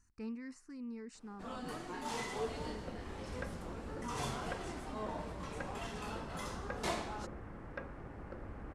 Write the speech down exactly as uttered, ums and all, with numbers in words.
Dangerously near Schnabel.